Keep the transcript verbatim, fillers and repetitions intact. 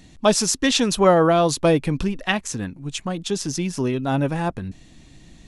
My suspicions were aroused by a complete accident, which might just as easily not have happened.